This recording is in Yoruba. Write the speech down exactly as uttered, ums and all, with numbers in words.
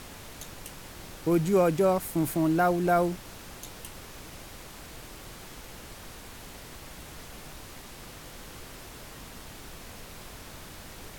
Ojú ọjọ́ funfun láúláú.